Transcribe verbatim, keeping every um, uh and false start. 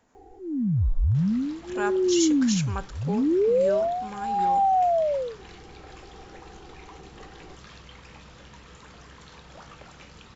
Прапорщик Шматко, ё-моё.